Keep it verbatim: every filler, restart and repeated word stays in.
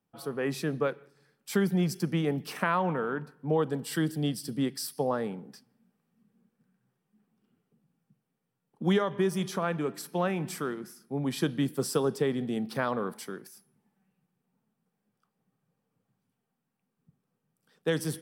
observation, but truth needs to be encountered more than truth needs to be explained. We are busy trying to explain truth when we should be facilitating the encounter of truth. There's this